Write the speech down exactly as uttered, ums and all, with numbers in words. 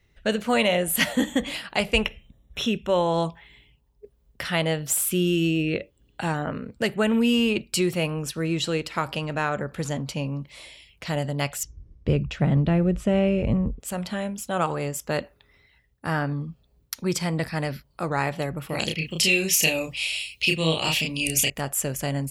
But the point is, I think people kind of see, um, like when we do things, we're usually talking about or presenting kind of the next big trend, I would say, and sometimes, not always, but um, we tend to kind of arrive there before other people do. So people often use like that's so